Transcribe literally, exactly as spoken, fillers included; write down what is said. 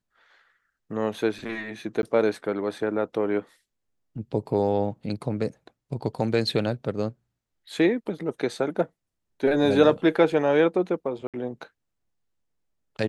No sé si, si te parezca algo así aleatorio. Un poco inconven- poco convencional, perdón. Sí, pues lo que salga. ¿Tienes ya Dale, la a ver. aplicación abierta o te paso el link?